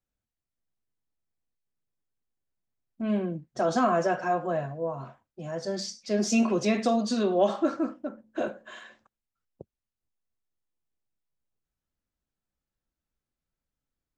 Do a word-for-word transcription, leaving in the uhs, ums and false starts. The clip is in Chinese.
嗯，早上还在开会啊，哇，你还真是真辛苦，今天周至我。